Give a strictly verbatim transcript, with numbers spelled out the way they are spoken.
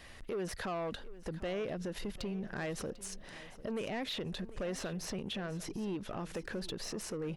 It was called The Bay of the Fifteen Islets, and the action took place on Saint John's Eve off the coast of Sicily,